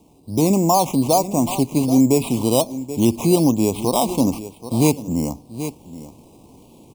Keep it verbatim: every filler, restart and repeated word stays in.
benim maaşım zaten sekiz bin beş yüz lira yetiyor mu diye sorarsanız yetmiyor.